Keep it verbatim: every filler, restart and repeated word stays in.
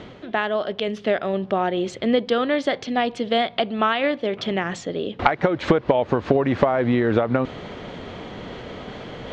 battle against their own bodies, and the donors at tonight's event admire their tenacity. I coach football for forty-five years. I've known